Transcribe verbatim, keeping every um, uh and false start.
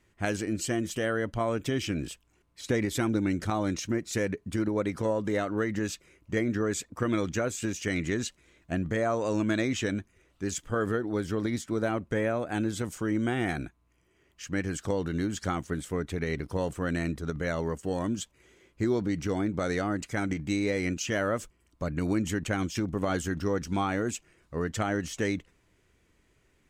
has incensed area politicians. State Assemblyman Colin Schmidt said due to what he called the outrageous, dangerous criminal justice changes and bail elimination, this pervert was released without bail and is a free man. Schmidt has called a news conference for today to call for an end to the bail reforms. He will be joined by the Orange County D A and Sheriff, but New Windsor Town Supervisor George Myers, a retired state